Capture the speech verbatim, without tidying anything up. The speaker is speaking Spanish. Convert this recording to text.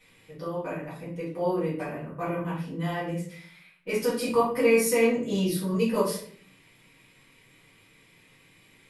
sobre todo para la gente pobre, para los barrios marginales. Estos chicos crecen y su único